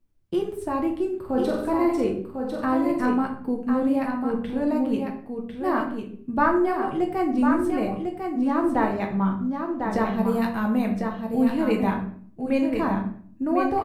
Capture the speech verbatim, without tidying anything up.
ᱤᱧ ᱥᱟᱹᱨᱤᱜᱤᱧ ᱠᱷᱚᱡᱚᱜ ᱠᱟᱱᱟ ᱡᱮ ᱟᱞᱮ ᱟᱢᱟᱜ ᱠᱩᱠᱢᱩ ᱨᱮᱭᱟᱜ ᱠᱩᱴᱨᱟᱹ ᱞᱟᱹᱜᱤᱫ ᱠᱩᱴᱨᱟᱹ ᱞᱟᱹᱜᱤᱫ ᱵᱟᱝ ᱧᱟᱢᱚᱜ ᱞᱮᱠᱟᱱ ᱡᱤᱱᱤᱥ ᱞᱮ ᱧᱟᱢ ᱫᱟᱲᱮᱭᱟᱜ ᱢᱟ ᱡᱟᱦᱟᱸ ᱨᱮᱭᱟᱜ ᱟᱢᱮᱢ ᱩᱭᱦᱟᱹᱨ ᱮᱫᱟ, ᱢᱮᱱᱠᱷᱟᱱ ᱱᱚᱣᱟ ᱫᱚ